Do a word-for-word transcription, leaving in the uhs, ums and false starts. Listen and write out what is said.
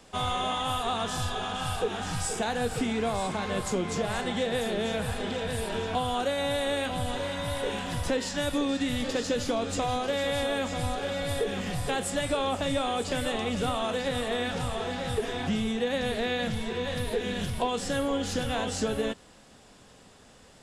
سر پیراهن تو جنگه، آره تشنه بودی که چشات تاره، قتلگاه یا که نیزاره، دیره آسمون چقدر شده